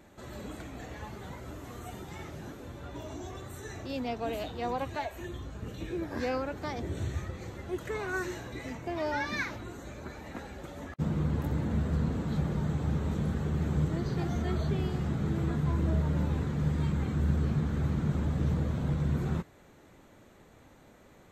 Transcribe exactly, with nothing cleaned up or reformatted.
いいねこれ、柔らかい柔らかい。行くよ行くよ。寿司寿司。